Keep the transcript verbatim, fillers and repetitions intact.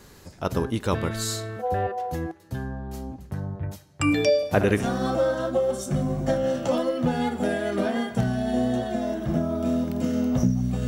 atau e-commerce. Ada review